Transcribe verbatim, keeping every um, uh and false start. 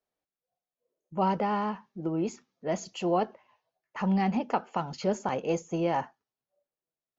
วาดา ลุยส์ และสจ๊วตทำงานให้กับฝั่งเชื้อสายเอเชีย